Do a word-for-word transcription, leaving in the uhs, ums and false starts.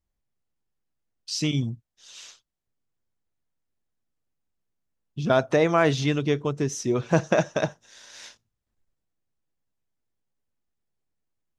Sim, já até imagino o que aconteceu.